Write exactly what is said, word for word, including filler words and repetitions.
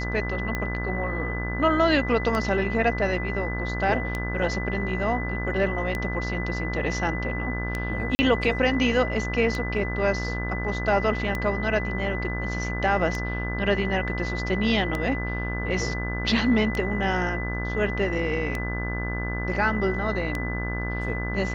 respetos, ¿no? Porque como, no, no digo que lo tomas a la ligera, te ha debido costar, claro, pero has aprendido, el perder el noventa por ciento es interesante, ¿no? Claro. Y lo que he aprendido es que eso que tú has apostado, al fin y al cabo, no era dinero que necesitabas, no era dinero que te sostenía, ¿no ve? Es realmente una suerte de, de gamble, ¿no? De, sí. de